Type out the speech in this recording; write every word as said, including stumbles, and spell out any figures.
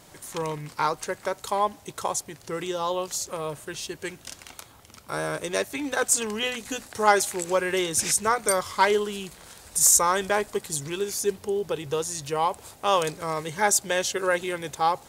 from Outrek dot com. It cost me thirty dollars uh, for shipping. Uh, and I think that's a really good price for what it is. It's not the highly designed backpack. It's really simple, but it does its job. Oh, and um, it has mesh right here on the top.